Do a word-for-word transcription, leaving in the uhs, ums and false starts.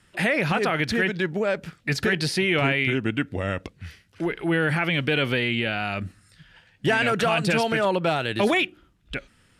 Hey, Hot Dog, it's great. It's great to see you. I we're having a bit of a uh, yeah, I know. Don told me all about it. It's, oh wait,